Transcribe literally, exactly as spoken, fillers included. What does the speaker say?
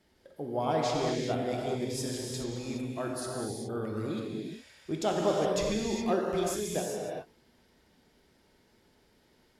why she ended up making the decision to leave art school early. We talk about the two art pieces that